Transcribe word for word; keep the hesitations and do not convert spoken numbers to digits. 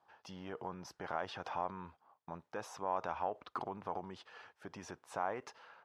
die uns bereichert haben. Und das war der Hauptgrund, warum ich für diese Zeit